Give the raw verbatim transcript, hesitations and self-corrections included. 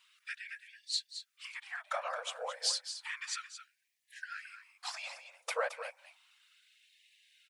He could hear Gunnar's voice, and his crying, pleading, threatening.